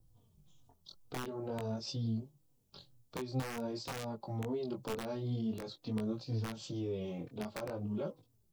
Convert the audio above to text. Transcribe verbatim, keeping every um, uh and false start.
Pero nada, sí, pues nada, estaba como viendo por ahí las últimas noticias así de la farándula.